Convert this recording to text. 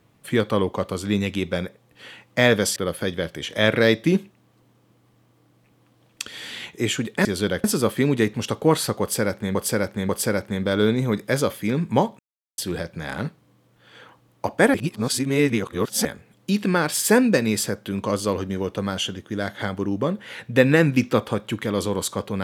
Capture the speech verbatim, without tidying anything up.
fiatalokat, az lényegében elveszi a fegyvert és elrejti. És ugye ez az öreg, ez az a film, ugye itt most a korszakot szeretném, ott szeretném, ott szeretném belőni, hogy ez a film ma szülhetne el. A Peregrinoszi Médiakorcen. Itt már szembenézhettünk azzal, hogy mi volt a második világháborúban, de nem vitathatjuk el az orosz katonák